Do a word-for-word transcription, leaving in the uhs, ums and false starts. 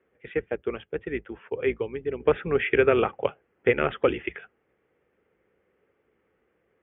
e si effettua una specie di tuffo e i gomiti non possono uscire dall'acqua, pena la squalifica.